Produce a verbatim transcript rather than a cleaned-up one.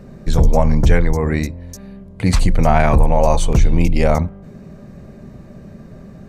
Season one in January. Please keep an eye out on all our social media.